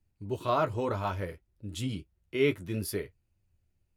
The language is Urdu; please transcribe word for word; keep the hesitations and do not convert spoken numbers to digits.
بخار ہو رہا ہے، جی ایک دن سے۔